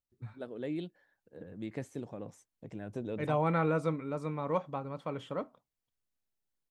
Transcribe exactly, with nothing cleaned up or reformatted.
مبلغ قليل آه، بيكسل وخلاص. لكن لو تد- لو ايه ده، دفعت. وانا لازم لازم اروح بعد ما ادفع الاشتراك؟